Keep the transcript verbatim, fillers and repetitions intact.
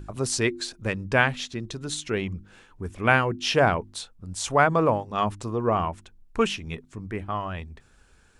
The six then dashed into the stream with loud shouts and swam along after the raft, pushing it from behind.